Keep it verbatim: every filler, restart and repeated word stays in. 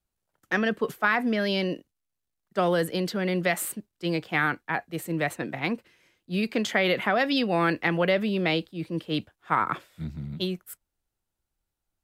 I'm going to put five million dollars into an investing account at this investment bank. You can trade it however you want, and whatever you make, you can keep half. Mm-hmm. He's